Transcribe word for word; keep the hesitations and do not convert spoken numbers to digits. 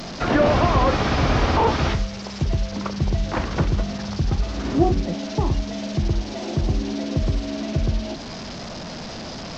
Your heart! Oh. What the fuck?